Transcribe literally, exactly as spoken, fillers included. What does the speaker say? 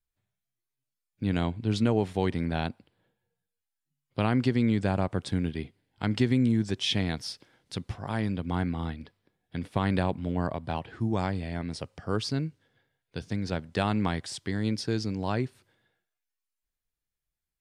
You know, there's no avoiding that. But I'm giving you that opportunity. I'm giving you the chance to pry into my mind and find out more about who I am as a person, the things I've done, my experiences in life.